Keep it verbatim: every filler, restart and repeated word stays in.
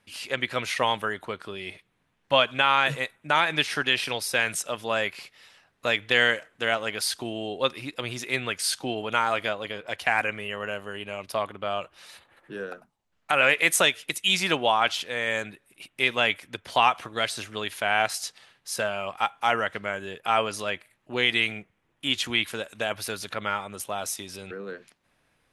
and become strong very quickly, but not not in the traditional sense of like like they're they're at like a school. Well, he, I mean, he's in like school, but not like a like a academy or whatever. You know what I'm talking about? Yeah. I don't know. It's like it's easy to watch, and it like the plot progresses really fast. So I, I recommend it. I was like waiting each week for the, the episodes to come out on this last season. Really?